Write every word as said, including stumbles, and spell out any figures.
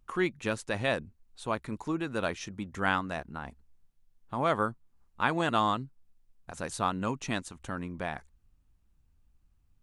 creek just ahead, so I concluded that I should be drowned that night. However, I went on, as I saw no chance of turning back.